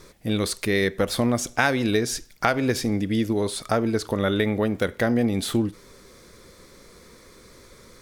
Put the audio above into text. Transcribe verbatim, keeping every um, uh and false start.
en los que personas hábiles, hábiles individuos, hábiles con la lengua, intercambian insultos.